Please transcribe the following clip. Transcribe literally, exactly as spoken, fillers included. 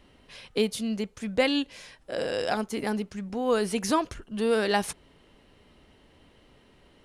est une des plus belles, euh, un, un des plus beaux exemples de la